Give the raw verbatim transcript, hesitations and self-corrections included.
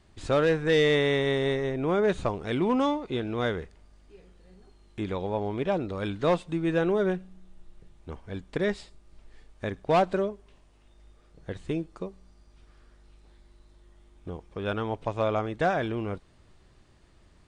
Divisores de nueve son el uno y el nueve. Y el tres, ¿no? Y luego vamos mirando. El dos divide a nueve. No, el tres, el cuatro, el cinco. No, pues ya no hemos pasado de la mitad. El uno, el